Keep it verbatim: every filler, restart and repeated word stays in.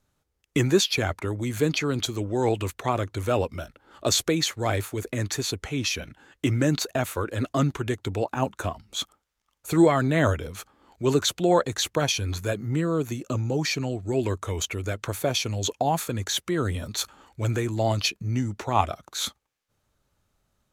In this chapter, we venture into the world of product development, a space rife with anticipation, immense effort, and unpredictable outcomes. Through our narrative, we'll explore expressions that mirror the emotional roller coaster that professionals often experience when they launch new products.